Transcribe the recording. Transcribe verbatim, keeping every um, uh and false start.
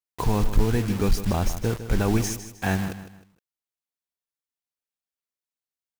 coautore di Ghostbusters per la West End.